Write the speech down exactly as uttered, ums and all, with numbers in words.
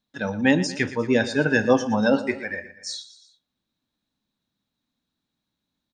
entre augments que podia ser de dos models diferents.